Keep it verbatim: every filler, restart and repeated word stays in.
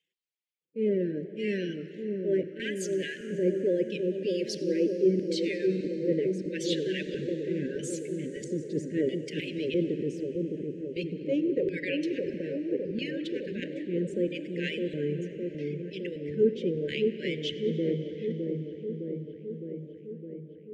Yeah, yeah. Well, I asked that because I feel like it weaves right into the next question that I want to ask, and this is just kind of diving into this big thing that we're going to talk about, but you talk about translating the guidelines into a coaching language, and then